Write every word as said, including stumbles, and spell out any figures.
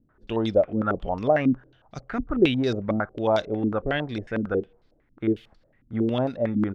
story that went up online a couple of years back, where it was apparently said that if you went and you